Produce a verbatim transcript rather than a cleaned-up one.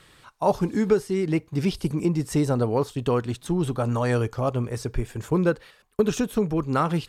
Auch in Übersee legten die wichtigen Indizes an der Wall Street deutlich zu, sogar neue Rekorde im S und P fünfhundert. Unterstützung boten Nachrichten